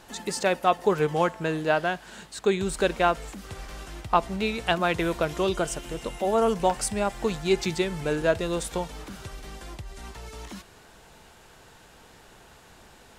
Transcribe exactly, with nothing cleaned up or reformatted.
इस टाइप का आपको रिमोट मिल जाता है, इसको यूज़ करके आप अपनी एम आई टी वी को कंट्रोल कर सकते हो। तो ओवरऑल बॉक्स में आपको ये चीज़ें मिल जाती हैं दोस्तों।